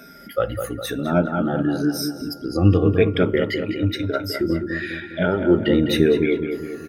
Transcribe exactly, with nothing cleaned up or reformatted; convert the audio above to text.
etwa die Funktionalanalysis, insbesondere vektorwertige Integration, Ergodate-Theorie